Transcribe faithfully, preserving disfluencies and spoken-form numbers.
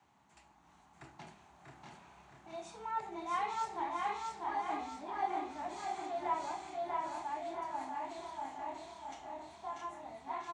Şu malzemeler, şu malzemeler, şu malzemeler, şu malzemeler, şu şeyler var, şeyler var, şeyler var, şeyler var, şeyler var,